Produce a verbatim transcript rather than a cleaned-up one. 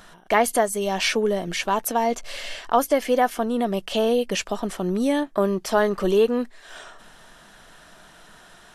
Geisterseher-Schule im Schwarzwald, aus der Feder von Nina McKay, gesprochen von mir und tollen Kollegen.